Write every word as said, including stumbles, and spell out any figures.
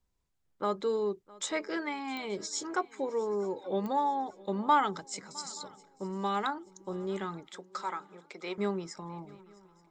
나도 최근에 싱가포르 어머 엄마랑 같이 갔었어. 엄마랑 언니랑 조카랑 이렇게 네 명이서.